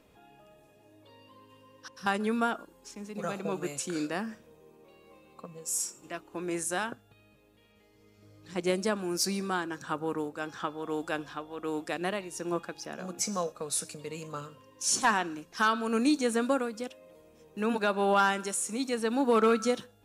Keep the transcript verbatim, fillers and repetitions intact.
hanyuma sinzi niba arimo gutinda komeza ndakomeza nkajya njya mu nzu y'Imana nkaboroga nkaboroga nkaboroga nararize mwoka byara umutima ukawusuka imbere y'Imana cyane nta muntu nigeze mborogera n'umugabo wanjye sinigeze muborogera